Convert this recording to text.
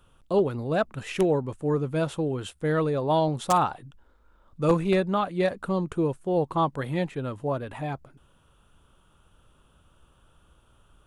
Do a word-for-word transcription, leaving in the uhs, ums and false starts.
Owen leapt ashore before the vessel was fairly alongside, though he had not yet come to a full comprehension of what had happened.